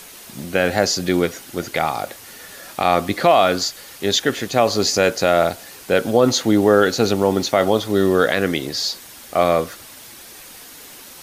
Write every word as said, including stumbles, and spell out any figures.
that has to do with, with God. Uh, because, you know, Scripture tells us that uh, that once we were, it says in Romans five, once we were enemies of